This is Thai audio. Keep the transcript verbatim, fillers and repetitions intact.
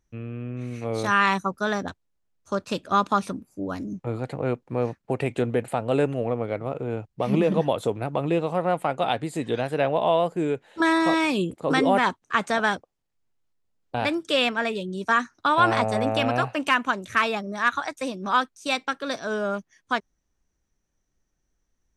อืมเออใช่เขาก็เลยแบบโปรเทคอ้อพอสมควร เออก็เออมาโปรเทคจนเบนฟังก็เริ่มงงแล้วเหมือนกันว่าเออบางเรื่องก็เหมาะสมนะบางเรื่องก็ค่อนข้างฟังก็อาจพิสิทธิ์อยู่นะแสดงว่าอ้อก็คือไม่เขาเขาคืออ้อมันแบบอาจจะแบบเล่นเกอ่ะมอะไรอย่างนี้ปะอ้ออ่ว่ามันอาจจะเล่นเกมามันก็เป็นการผ่อนคลายอย่างเนื้อะเขาอาจจะเห็นว่าอ้อเครียดปะก็เลยเออผ่อน